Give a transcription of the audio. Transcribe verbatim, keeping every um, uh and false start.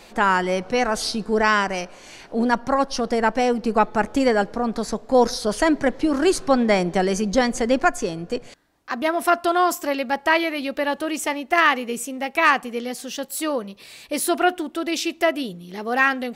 Tale per assicurare un approccio terapeutico a partire dal pronto soccorso sempre più rispondente alle esigenze dei pazienti. Abbiamo fatto nostre le battaglie degli operatori sanitari, dei sindacati, delle associazioni e soprattutto dei cittadini, lavorando in